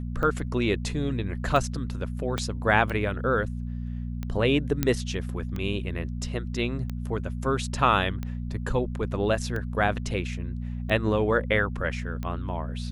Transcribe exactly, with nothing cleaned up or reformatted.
perfectly attuned and accustomed to the force of gravity on Earth, played the mischief with me in attempting for the first time to cope with the lesser gravitation and lower air pressure on Mars.